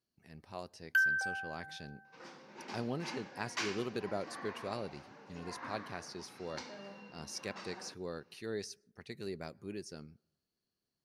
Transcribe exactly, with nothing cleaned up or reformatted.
and politics and social action, I wanted to ask you a little bit about spirituality. You know, this podcast is for uh, skeptics who are curious, particularly about Buddhism.